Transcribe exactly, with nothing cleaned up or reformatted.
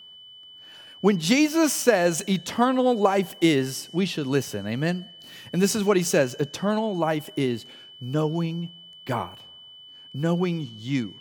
When Jesus says eternal life is, we should listen, amen? And this is what he says, eternal life is knowing God, knowing you.